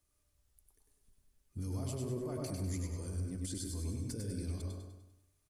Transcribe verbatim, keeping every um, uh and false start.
Wyłażą robaki różowe, nieprzyzwoite i rod.